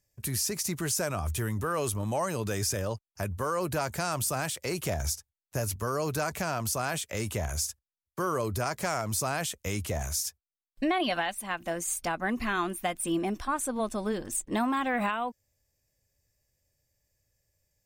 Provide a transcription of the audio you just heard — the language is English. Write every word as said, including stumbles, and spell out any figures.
Up to sixty percent off during Burrow's Memorial Day sale at burrow.com slash ACAST. That's burrow.com slash ACAST. burrow.com slash ACAST. Many of us have those stubborn pounds that seem impossible to lose, no matter how